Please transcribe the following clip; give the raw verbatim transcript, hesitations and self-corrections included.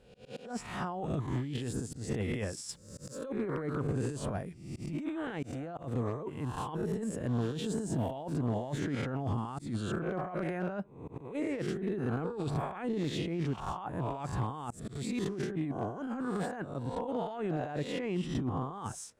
just how egregious this mistake is. Sophia Breaker put it this way: to give you an idea of the rote incompetence and maliciousness involved in the Wall Street Journal Hamas uses crypto propaganda, the way they attributed the number was to find an exchange which hot and blocked Hamas and proceed to attribute one hundred percent of the total volume of that exchange to Hamas.